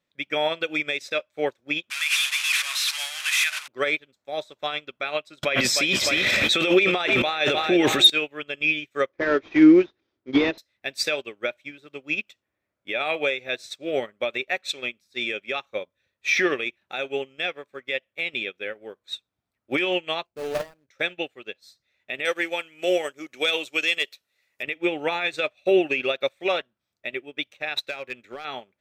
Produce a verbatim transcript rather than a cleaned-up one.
Be gone, that we may set forth wheat, great, and falsifying the balances by deceit, so that we might buy the poor for silver and the needy for a pair of shoes, yes, and sell the refuse of the wheat? Yahweh has sworn by the excellency of Jacob, surely I will never forget any of their works. Will not the land tremble for this, and everyone mourn who dwells within it? And it will rise up wholly like a flood, and it will be cast out and drowned.